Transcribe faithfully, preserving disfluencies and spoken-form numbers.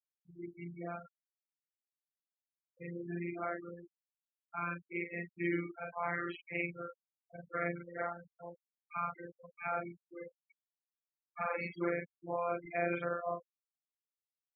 in the Irish, and get into an Irish chamber, and bring the article, Congress of Patty Swift. Patty Swift was the editor of